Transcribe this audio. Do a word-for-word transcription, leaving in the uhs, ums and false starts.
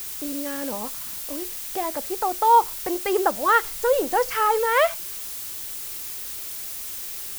ทีมงานเหรอโอ้ยแกกับพี่โตโต้เป็นทีมแบบว่าเจ้าหญิงเจ้าชายไหม